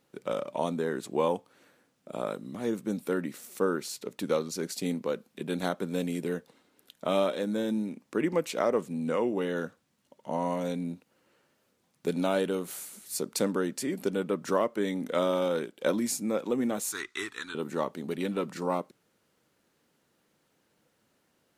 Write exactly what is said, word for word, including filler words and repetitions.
uh, on there as well. Uh, it might have been thirty-first of two thousand sixteen, but it didn't happen then either. Uh, and then pretty much out of nowhere on the night of September eighteenth, it ended up dropping, uh, at least, not, let me not say it ended up dropping, but he ended up dropping